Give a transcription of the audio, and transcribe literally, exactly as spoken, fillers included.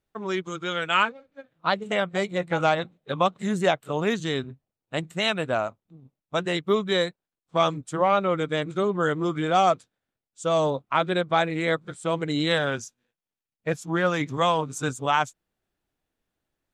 Normally, believe it or not, I can't make it because I am up usually at Collision in Canada, but they moved it from Toronto to Vancouver and moved it up. So I've been invited here for so many years. It's really grown since last